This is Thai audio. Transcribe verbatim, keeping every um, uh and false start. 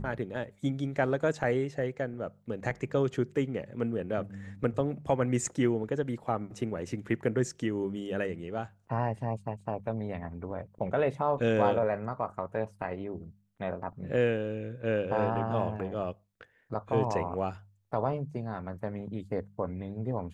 มาถึงอ่ะยิงยิงกันแล้วก็ใช้ใช้กันแบบเหมือน tactical shooting อ่ะมันเหมือนแบบมันต้องพอมันมีสกิลมันก็จะมีความชิงไหวชิงพริบกันด้วยสกิลมีอะไรอย่างงี้ป่ะใช่ใช่ใช่ใช่ก็มีอย่างนั้นด้วยผมก็เลยชอบ Valorant มากกว่า Counter Strike อยู่ในระดับนี้เออเออเออนึกออกนึกออกแล้วก็เจ๋งว่ะแต่ว่าจริงๆอ่ะมันจะมีอีกเหตุผลนึงที่ผม